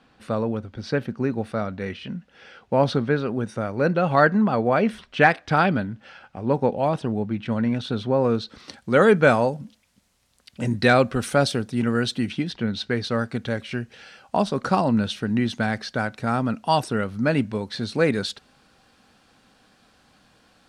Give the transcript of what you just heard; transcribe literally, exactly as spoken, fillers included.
fellow with the Pacific Legal Foundation. We'll also visit with uh, Linda Harden, my wife. Jack Timon, a local author, will be joining us, as well as Larry Bell, endowed professor at the University of Houston in space architecture, also columnist for Newsmax dot com and author of many books. His latest,